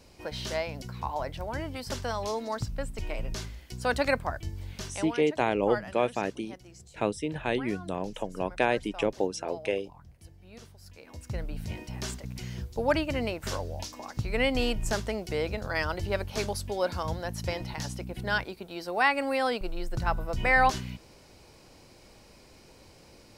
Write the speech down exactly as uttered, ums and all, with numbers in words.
cliche in college. I wanted to do something a little more sophisticated, so I took it apart. 司機大佬，唔該快啲！頭先喺元朗同樂街跌咗部手機。It's going to be fantastic. But what are you going to need for a wall clock? You're going to need something big and round. If you have a cable spool at home, that's fantastic. If not, you could use a wagon wheel, you could use the top of a barrel.